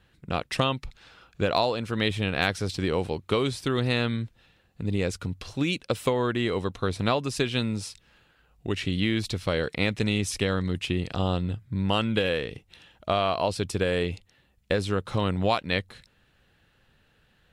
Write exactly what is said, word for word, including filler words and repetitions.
not Trump, that all information and access to the Oval goes through him, and that he has complete authority over personnel decisions, which he used to fire Anthony Scaramucci on Monday. Uh, also today, Ezra Cohen Watnick